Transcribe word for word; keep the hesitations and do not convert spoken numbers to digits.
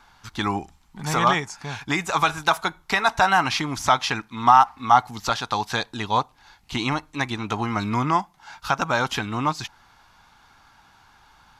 כאילו, נגד לידס, כן. לידס, אבל זה דווקא כן נתן לאנשים מושג של מה, מה הקבוצה שאתה רוצה לראות, כי אם נגיד מדברים על נונו, אחת הבעיות של נונו זה